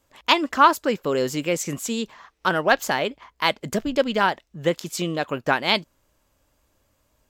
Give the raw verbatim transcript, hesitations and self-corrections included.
and cosplay photos you guys can see on our website at w w w dot the kitsune network dot net.